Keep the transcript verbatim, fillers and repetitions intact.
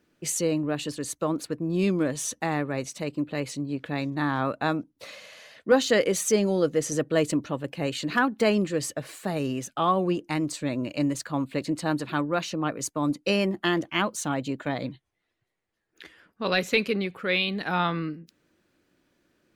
seeing Russia's response with numerous air raids taking place in Ukraine now. Um, Russia is seeing all of this as a blatant provocation. How dangerous a phase are we entering in this conflict in terms of how Russia might respond in and outside Ukraine? Well, I think in Ukraine, um,